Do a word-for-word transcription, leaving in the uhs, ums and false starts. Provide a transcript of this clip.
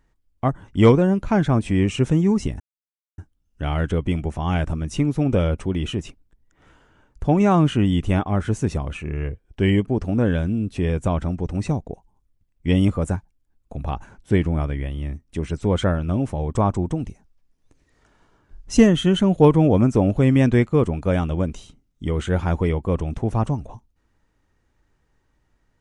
而有的人看上去十分悠闲，然而这并不妨碍他们轻松地处理事情。同样是一天二十四小时，对于不同的人却造成不同效果。原因何在？恐怕最重要的原因就是做事儿能否抓住重点。现实生活中，我们总会面对各种各样的问题，有时还会有各种突发状况。